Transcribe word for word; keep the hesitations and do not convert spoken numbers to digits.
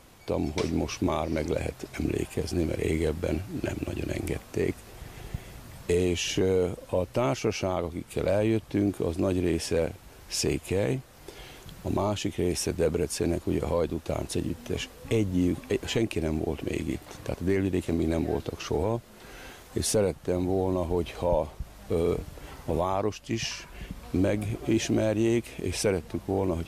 Hogy most már meg lehet emlékezni, mert régebben nem nagyon engedték. És a társaság, akikkel eljöttünk, az nagy része Székely, a másik része Debrecennek, ugye a Hajdú Tánc Együttes. Egy, senki nem volt még itt, tehát a Délvidéken még nem voltak soha, és szerettem volna, hogyha a várost is megismerjék, és szerettük volna, hogy